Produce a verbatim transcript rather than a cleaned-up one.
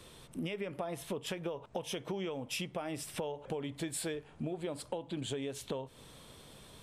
Nie wiem Państwo, czego oczekują ci Państwo politycy, mówiąc o tym, że jest to